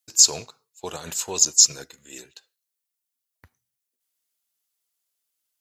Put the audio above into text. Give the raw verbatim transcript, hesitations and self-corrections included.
Sitzung wurde ein Vorsitzender gewählt.